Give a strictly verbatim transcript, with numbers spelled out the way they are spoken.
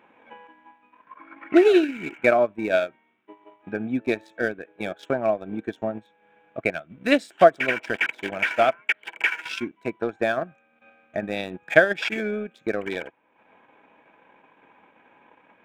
Whee! Get all of the uh, the mucus, or the, you know, swing on all the mucus ones. Okay, now this part's a little tricky, so you want to stop, shoot, take those down, and then parachute to get over the other.